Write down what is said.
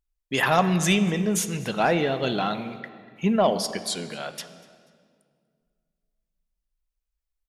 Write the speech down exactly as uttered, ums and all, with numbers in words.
Wir haben sie mindestens drei Jahre lang hinausgezögert.